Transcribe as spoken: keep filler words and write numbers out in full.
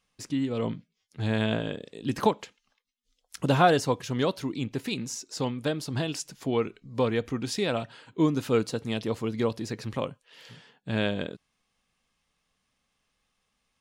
beskriva dem eh, lite kort. Och det här är saker som jag tror inte finns, som vem som helst får börja producera under förutsättning att jag får ett gratis exemplar. Eh,